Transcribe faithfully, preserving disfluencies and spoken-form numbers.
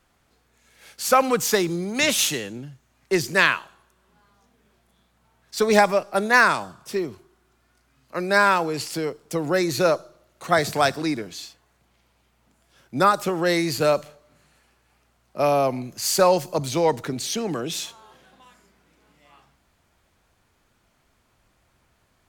Some would say mission is now. So we have a, a now too. Our now is to, to raise up Christ-like leaders, not to raise up um, self-absorbed consumers,